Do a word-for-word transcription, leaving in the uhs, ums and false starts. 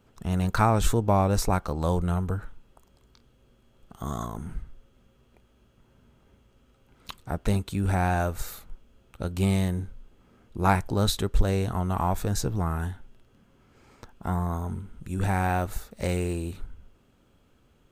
And in college football, that's like a low number. Um, I think you have, again, lackluster play on the offensive line. Um, you have a